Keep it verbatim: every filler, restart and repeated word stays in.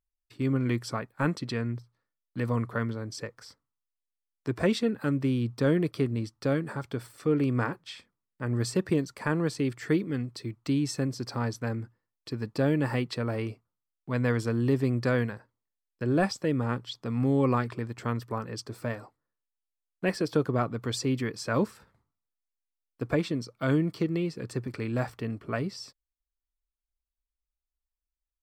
human leukocyte antigens live on chromosome six. The patient and the donor kidneys don't have to fully match, and recipients can receive treatment to desensitize them to the donor H L A when there is a living donor. The less they match, the more likely the transplant is to fail. Next, let's talk about the procedure itself. The patient's own kidneys are typically left in place.